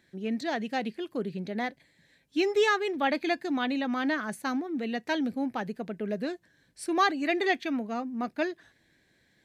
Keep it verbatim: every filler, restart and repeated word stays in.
என்று அதிகாரிகள் கூறுகின்றனர். இந்தியாவின் வடகிழக்கு மாநிலமான அசாமும் வெள்ளத்தால் மிகவும் பாதிக்கப்பட்டுள்ளது. சுமார் இரண்டு லட்சம் மக்கள்